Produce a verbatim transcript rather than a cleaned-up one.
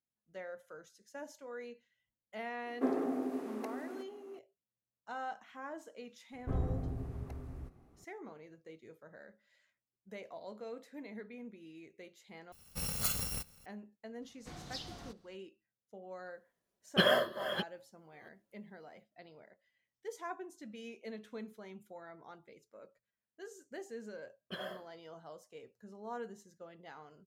their first success story. And Marley uh, has a channeled ceremony that they do for her. They all go to an Airbnb, they channel, and, and then she's expected to wait for someone to pop out of somewhere in her life, anywhere. This happens to be in a Twin Flame forum on Facebook. This, this is a, a millennial hellscape, because a lot of this is going down